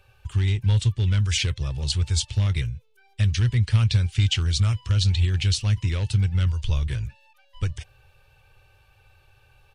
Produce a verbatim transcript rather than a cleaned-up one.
Create multiple membership levels with this plugin. And dripping content feature is not present here, just like the Ultimate Member plugin. But